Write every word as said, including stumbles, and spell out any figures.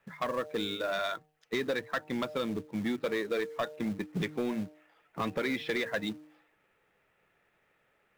يحرك يقدر يتحكم مثلا بالكمبيوتر، يقدر يتحكم بالتليفون عن طريق الشريحه دي.